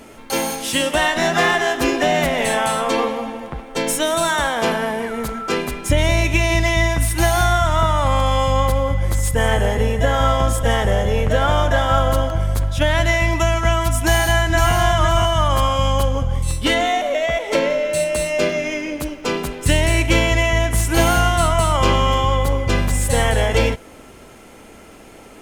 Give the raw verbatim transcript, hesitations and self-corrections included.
So I'm taking it slow, sta-da-dee-do, sta-da-dee-do-do, treading the roads that I know, yeah, taking it slow, sta-da-dee.